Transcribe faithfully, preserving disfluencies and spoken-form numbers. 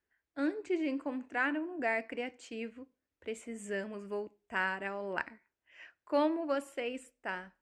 Antes de encontrar um lugar criativo, precisamos voltar ao lar. Como você está?